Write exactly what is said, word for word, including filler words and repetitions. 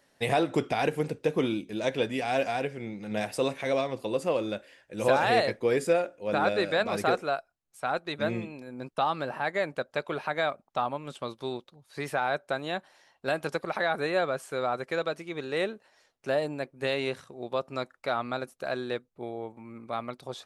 يعني هل كنت عارف وانت بتاكل الاكله دي، عار- عارف ان ان هيحصل لك حاجه بعد ما تخلصها، ولا اللي هو هي كانت ساعات كويسه ساعات ولا بيبان بعد وساعات كده؟ لا. ساعات امم. بيبان من طعم الحاجة انت بتاكل حاجة طعمها مش مظبوط، وفي ساعات تانية لا، انت بتاكل حاجة عادية، بس بعد كده بقى تيجي بالليل تلاقي انك دايخ وبطنك عمالة تتقلب وعمال تخش